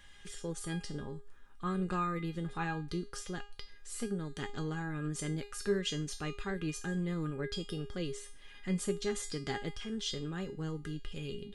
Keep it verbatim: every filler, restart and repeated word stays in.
faithful sentinel, on guard even while Duke slept, signaled that alarums and excursions by parties unknown were taking place, and suggested that attention might well be paid.